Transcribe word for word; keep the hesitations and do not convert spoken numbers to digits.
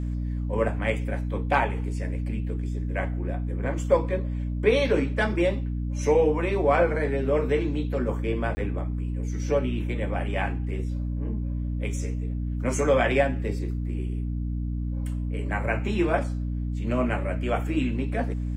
obras maestras totales que se han escrito, que es el Drácula de Bram Stoker, pero y también sobre o alrededor del mitologema del vampiro, sus orígenes, variantes, etcétera. No solo variantes este, eh, narrativas, sino narrativas fílmicas.